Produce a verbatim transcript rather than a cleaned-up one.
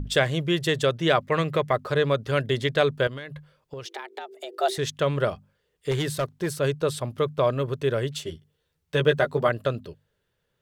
ଚାହିଁବି ଯେ ଯଦି ଆପଣଙ୍କ ପାଖରେ ମଧ୍ୟ ଡିଜିଟାଲ୍ ପେମେଣ୍ଟ ଓ ଷ୍ଟାର୍ଟଅପ୍ ଇକୋସିଷ୍ଟମ୍‌ର ଏହି ଶକ୍ତି ସହିତ ସଂପୃକ୍ତ ଅନୁଭୂତି ରହିଛି, ତେବେ ତାକୁ ବାଣ୍ଟନ୍ତୁ ।